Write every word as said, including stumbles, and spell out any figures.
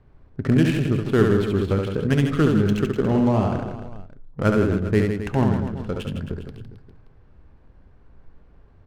The conditions of service were such that many prisoners took their own lives, rather than face the torment of such an existence.